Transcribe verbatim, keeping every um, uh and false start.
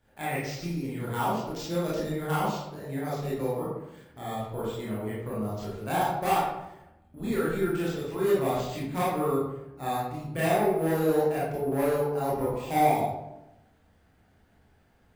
annex key in your house, but still that's in your house, and your house takeover. Uh, of course, you know, we have pronouns for that, but we are here, just the three of us, to cover uh, the Battle Royal at the Royal Albert Hall.